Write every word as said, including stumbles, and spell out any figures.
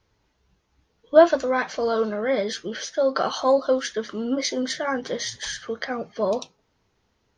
Whoever the rightful owner is, we've still got a whole host of missing scientists to account for.